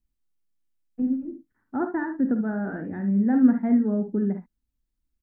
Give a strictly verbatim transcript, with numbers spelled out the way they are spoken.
مهم. اه ساعات بتبقى يعني اللمة حلوة وكل حاجة.